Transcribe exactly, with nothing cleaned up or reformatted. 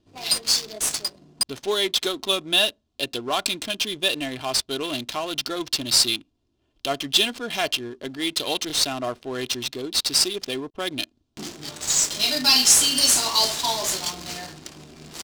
The four H Goat Club met at the Rockin' Country Veterinary Hospital in College Grove, Tennessee. Doctor Jennifer Hatcher agreed to ultrasound our four H'ers goats to see if they were pregnant. Can everybody see this? I'll, I'll pause it on there.